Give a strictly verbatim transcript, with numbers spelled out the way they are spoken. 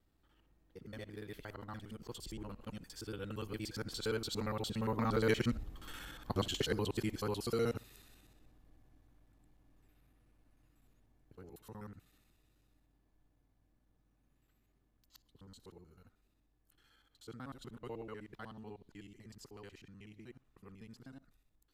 Organization. I was just able to see this little stir. From so now I'm going to go over the time of the installation meeting from the internet.